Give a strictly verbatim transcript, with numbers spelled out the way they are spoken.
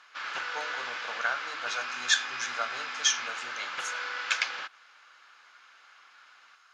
Propongono programmi basati esclusivamente sulla violenza.